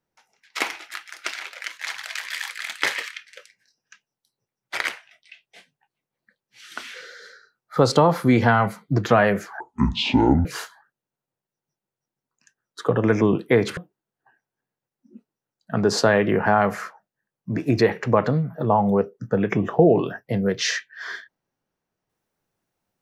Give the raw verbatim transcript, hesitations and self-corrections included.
First off, we have the drive itself. It's got a little edge. On this side, you have the eject button along with the little hole in which